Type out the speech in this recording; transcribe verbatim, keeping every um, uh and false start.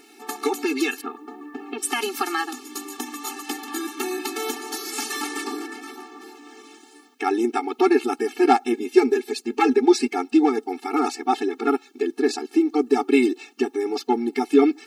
Cope Bierzo. Estar informado. Calientamotores, la tercera edición del Festival de Música Antigua de Ponferrada se va a celebrar del tres al cinco de abril. Ya tenemos comunicación